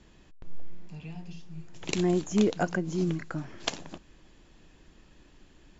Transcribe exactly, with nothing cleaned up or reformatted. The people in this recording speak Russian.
найди академика